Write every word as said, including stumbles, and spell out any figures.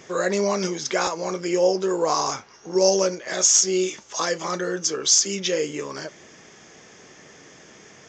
For anyone who's got one of the older uh, Roland S C five hundreds or C J unit,